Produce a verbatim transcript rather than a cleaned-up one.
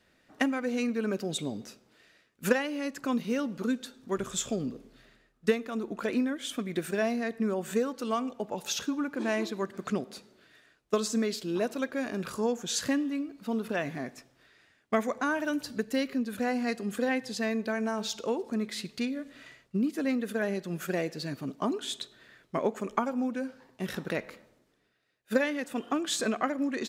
en waar we heen willen met ons land. Vrijheid kan heel bruut worden geschonden. Denk aan de Oekraïners, van wie de vrijheid nu al veel te lang op afschuwelijke wijze wordt beknot. Dat is de meest letterlijke en grove schending van de vrijheid. Maar voor Arendt betekent de vrijheid om vrij te zijn daarnaast ook, en ik citeer, niet alleen de vrijheid om vrij te zijn van angst, maar ook van armoede en gebrek. Vrijheid van angst en armoede is